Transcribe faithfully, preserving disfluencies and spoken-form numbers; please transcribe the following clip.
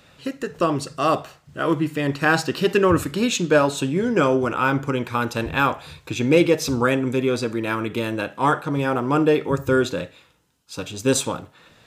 hit the thumbs up. That would be fantastic. Hit the notification bell so you know when I'm putting content out, because you may get some random videos every now and again that aren't coming out on Monday or Thursday, such as this one.